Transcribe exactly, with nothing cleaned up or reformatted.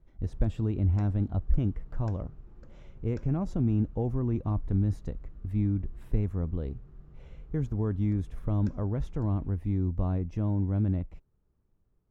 especially in having a pink color. It can also mean overly optimistic, viewed favorably. Here's the word used from a restaurant review by Joan Reminick.